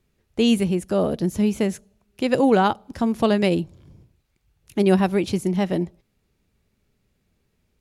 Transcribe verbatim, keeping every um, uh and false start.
These are his God. And so he says, give it all up, come follow me, and you'll have riches in heaven.